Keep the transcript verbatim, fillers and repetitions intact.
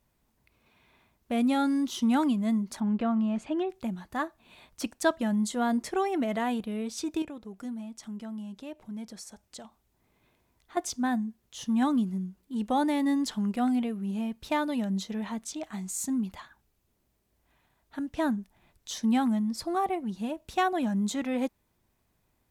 매년 준영이는 정경이의 생일 때마다 직접 연주한 트로이 메라이를 씨디로 녹음해 정경이에게 보내줬었죠. 하지만 준영이는 이번에는 정경이를 위해 피아노 연주를 하지 않습니다. 한편 준영은 송아를 위해 피아노 연주를 해